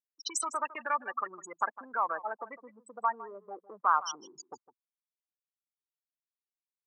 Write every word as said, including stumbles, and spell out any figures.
Dzisiaj są to takie drobne kolizje parkingowe, ale kobiety zdecydowanie je uważniej.